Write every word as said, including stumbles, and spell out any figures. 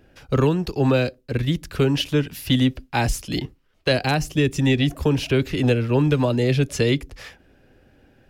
rund um den Reitkünstler Philipp Ästli. Der Ästli hat seine Reitkunststücke in einer runden Manege gezeigt,